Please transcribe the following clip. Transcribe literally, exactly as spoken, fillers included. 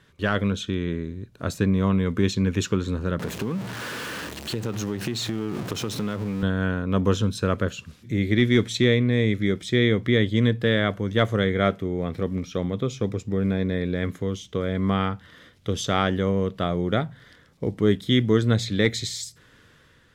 διάγνωση ασθενειών οι οποίες είναι δύσκολες να θεραπευτούν και θα τους βοηθήσει τόσο ώστε να, έχουν, να μπορέσουν να τις θεραπεύσουν. Η υγρή βιοψία είναι η βιοψία η οποία γίνεται από διάφορα υγρά του ανθρώπινου σώματος, όπως μπορεί να είναι η λέμφος, το αίμα, το σάλιο, τα ούρα, όπου εκεί μπορείς να συλλέξεις